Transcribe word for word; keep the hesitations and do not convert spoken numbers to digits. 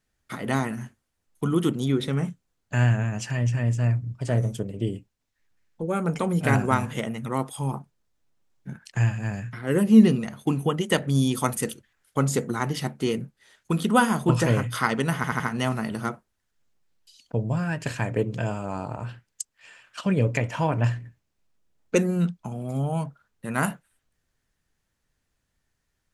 ขายได้นะคุณรู้จุดนี้อยู่ใช่ไหมอ่าอ่าใช่ใช่ใช่ผมเข้าใจตรงจุดนี้ดีเพราะว่ามันต้องมีอ่าการวาอ่างแผนอย่างรอบคอบอ่ะอ่าอ่าอ่าเรื่องที่หนึ่งเนี่ยคุณควรที่จะมีคอนเซ็ปต์คอนเซ็ปต์ร้านที่ชัดเจนคุณคิดว่าคุณจะโอเคขายเป็นอาหารอาหารแนวไหนเหรอครับผมว่าจะขายเป็นเอ่อข้าวเหนียวไก่ทอดนะเป็นอ๋อเดี๋ยวนะ